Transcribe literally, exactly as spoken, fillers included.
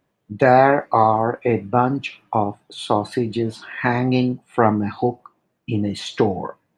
There are a bunch of sausages hanging from a hook in a store.